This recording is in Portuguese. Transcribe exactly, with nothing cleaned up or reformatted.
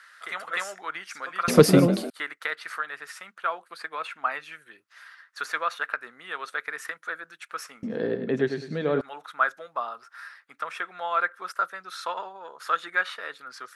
Tem um, tem um algoritmo ali tipo assim, que, que ele quer te fornecer sempre algo que você goste mais de ver. Se você gosta de academia, você vai querer sempre vai ver do tipo assim, é, exercícios melhores, malucos mais bombados. Então chega uma hora que você tá vendo só, só gigachat no seu